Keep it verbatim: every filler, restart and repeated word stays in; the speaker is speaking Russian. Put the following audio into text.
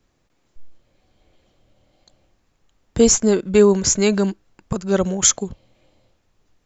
песня белым снегом под гармошку